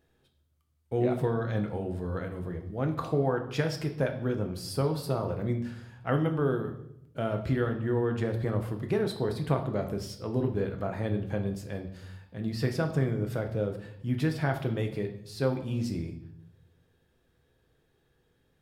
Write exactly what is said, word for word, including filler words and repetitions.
over yeah. and over and over again. One chord, just get that rhythm so solid. I mean, I remember, uh, Peter, on your Jazz Piano for Beginners course, you talk about this a little bit, about hand independence, and, and you say something to the effect of, you just have to make it so easy